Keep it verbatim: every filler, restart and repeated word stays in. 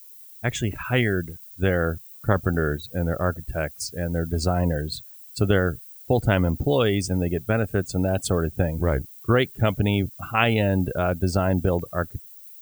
actually hired their carpenters and their architects and their designers. So they're full-time employees and they get benefits and that sort of thing. Right. Great company, high-end uh, design build archi-